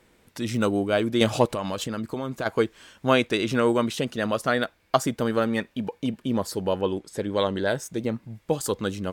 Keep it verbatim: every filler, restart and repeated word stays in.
zsinagógájuk, de ilyen hatalmas. Én amikor mondták, hogy van itt egy zsinagóga, amit senki nem használ, én azt hittem, hogy valamilyen ima, ima szoba valószerű valami lesz, de egy ilyen baszott nagy zsinagóga.